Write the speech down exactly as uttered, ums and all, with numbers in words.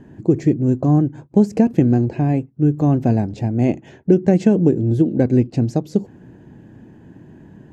Của chuyện nuôi con, podcast về mang thai, nuôi con và làm cha mẹ được tài trợ bởi ứng dụng đặt lịch chăm sóc sức khỏe.